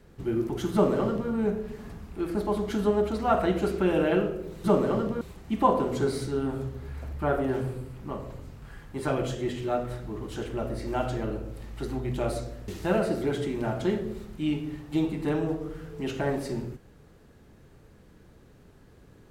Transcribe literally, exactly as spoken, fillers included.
Były pokrzywdzone. One były w ten sposób krzywdzone przez lata i przez P R L. One były i potem przez prawie no, niecałe trzydzieści lat, bo już od sześciu lat jest inaczej, ale przez długi czas. Teraz jest wreszcie inaczej i dzięki temu mieszkańcy